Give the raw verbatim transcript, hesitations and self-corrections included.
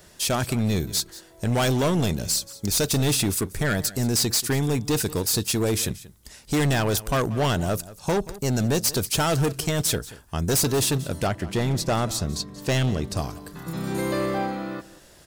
shocking news, and why loneliness is such an issue for parents in this extremely difficult situation. Here now is part one of Hope in the Midst of Childhood Cancer on this edition of Doctor James Dobson's Family Talk.